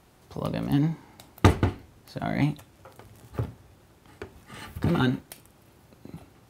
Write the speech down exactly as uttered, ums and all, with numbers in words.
Plug them in. Sorry. Come on.